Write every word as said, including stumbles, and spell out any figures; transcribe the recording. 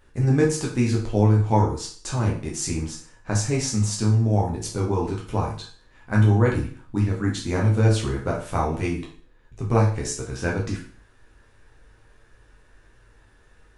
In the midst of these appalling horrors, time, it seems, has hastened still more in its bewildered flight, and already we have reached the anniversary of that foul deed, the blackest that has ever defiled